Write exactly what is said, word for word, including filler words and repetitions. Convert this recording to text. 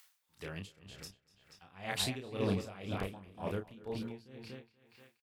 their instruments. I actually get a little anxiety from other people's music.